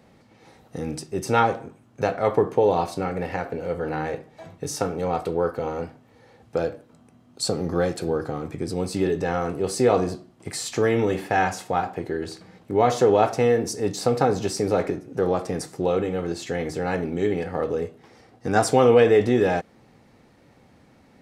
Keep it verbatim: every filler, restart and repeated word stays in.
And it's not, that upward pull-off's not going to happen overnight. It's something you'll have to work on, but something great to work on, because once you get it down, you'll see all these extremely fast flat pickers. You watch their left hands, it sometimes it just seems like it, their left hand's floating over the strings. They're not even moving it hardly. And that's one of the ways they do that.